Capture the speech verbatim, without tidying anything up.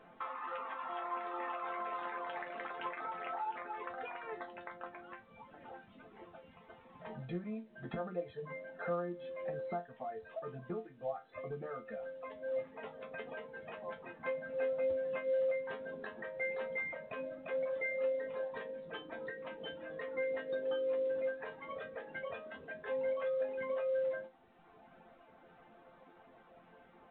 Duty, determination, courage, and sacrifice are the building blocks of America.